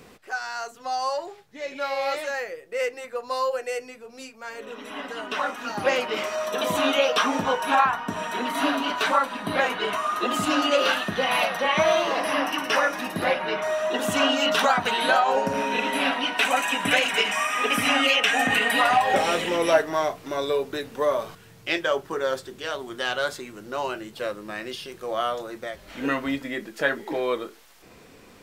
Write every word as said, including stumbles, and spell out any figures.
Cosmo. Yeah, you know what I'm saying? That nigga Mo and that nigga Meek, man, them niggas done twerky, baby. Let me see that Google pop. Let me see you twerky, baby. Let me see that gang gang. You worky, baby. Let me see you drop it low. Let me see you twerky, baby. Let me see that booty roll. Cosmo like my, my little big bro. Endo put us together without us even knowing each other, man. This shit go all the way back. You remember we used to get the tape recorder